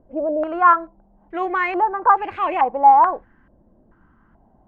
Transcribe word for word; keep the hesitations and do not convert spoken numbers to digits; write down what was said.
พิมพ์วันนี้หรือยังรู้ไหมเรื่องนั้นก็เป็นข่าวใหญ่ไปแล้ว